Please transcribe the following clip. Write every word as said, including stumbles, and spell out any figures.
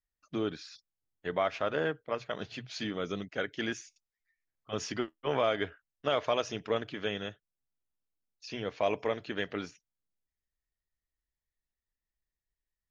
Libertadores. Rebaixado é praticamente impossível, mas eu não quero que eles consigam vaga. Não, eu falo assim, pro ano que vem, né? Sim, eu falo pro ano que vem, pra eles.